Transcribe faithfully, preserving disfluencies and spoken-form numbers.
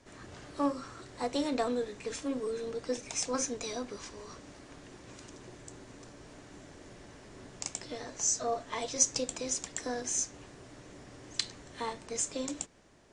Oh, I think I downloaded a different version because this wasn't there before. Yeah, so I just did this because I have this game.